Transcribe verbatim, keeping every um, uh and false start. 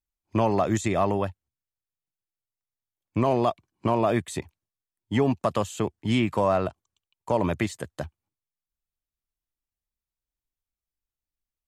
nolla yhdeksän alue. nolla nolla yksi. Jumppatossu J K L. Kolme pistettä.